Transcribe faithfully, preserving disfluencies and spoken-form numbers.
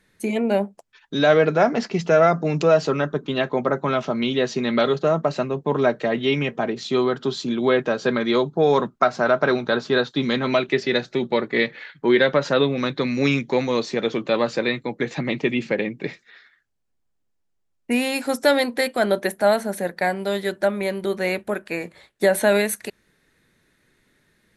Entiendo. La verdad es que estaba a punto de hacer una pequeña compra con la familia, sin embargo estaba pasando por la calle y me pareció ver tu silueta. Se me dio por pasar a preguntar si eras tú y menos mal que si eras tú, porque hubiera pasado un momento muy incómodo si resultaba ser alguien completamente diferente. Sí, justamente cuando te estabas acercando, yo también dudé porque ya sabes que